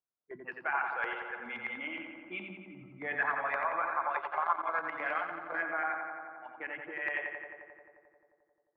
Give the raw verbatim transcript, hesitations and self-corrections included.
که بحث‌هایی می‌بینیم این گردهمایی‌ها و همایش‌ها هم ما رو نگران می‌کنه و ممکنه که